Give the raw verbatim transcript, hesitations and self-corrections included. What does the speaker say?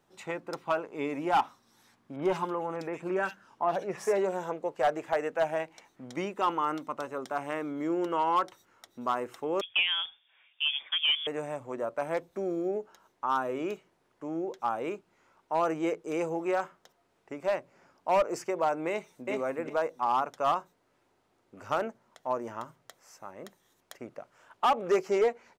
क्षेत्रफल एरिया, ये हम लोगों ने देख लिया। और इससे जो है हमको क्या दिखाई देता है, b का मान पता चलता है म्यू नॉट बाई फोर जो है हो जाता है टू आई टू आई और ये a हो गया, ठीक है। और इसके बाद में डिवाइडेड बाई r का घन और यहाँ साइन थीटा। अब देखिए